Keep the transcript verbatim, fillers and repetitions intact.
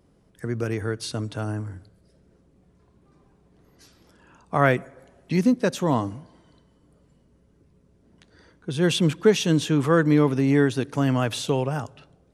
Everybody hurts sometime. All right, do you think that's wrong? Because there's some Christians who've heard me over the years that claim I've sold out.